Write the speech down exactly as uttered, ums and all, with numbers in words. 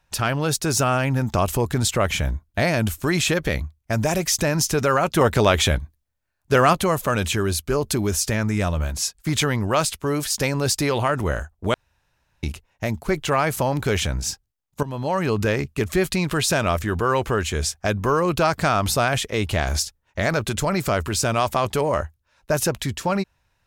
Timeless design and thoughtful construction, and free shipping, and that extends to their outdoor collection. Their outdoor furniture is built to withstand the elements, featuring rust-proof stainless steel hardware, and quick-dry foam cushions. For Memorial Day, get fifteen percent off your Burrow purchase at burrow.com slash ACAST and up to twenty-five percent off outdoor. That's up to twenty